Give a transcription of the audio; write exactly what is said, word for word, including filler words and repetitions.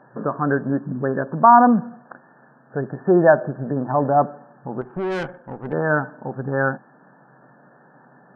with a one hundred newton weight at the bottom. So you can see that this is being held up over here, over there, over there.